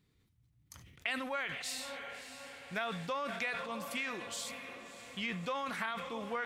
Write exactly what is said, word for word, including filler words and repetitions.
and works. Now, don't get confused. You don't have to work